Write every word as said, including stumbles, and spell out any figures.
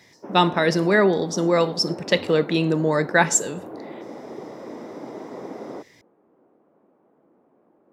vampires and werewolves, and werewolves in particular being the more aggressive.